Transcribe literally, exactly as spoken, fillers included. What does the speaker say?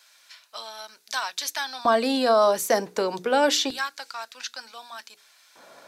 Da, aceste anomalii se întâmplă și iată că atunci când luăm atitudine